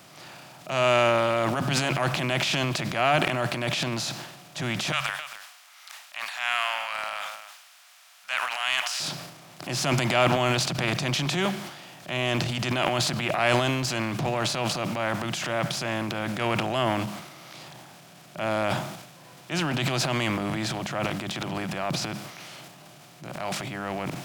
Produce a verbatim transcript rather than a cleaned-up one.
uh, represent our connection to God and our connections to each other, and how uh, that reliance is something God wanted us to pay attention to, and he did not want us to be islands and pull ourselves up by our bootstraps and uh, go it alone. Uh, isn't it ridiculous how many movies will try to get you to believe the opposite? The alpha hero, what